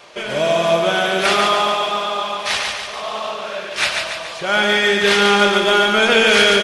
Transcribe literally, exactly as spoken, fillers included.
شهيد الغمر